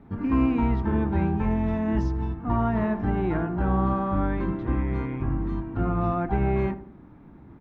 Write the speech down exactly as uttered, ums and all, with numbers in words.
He's moving, yes, I have the anointing. God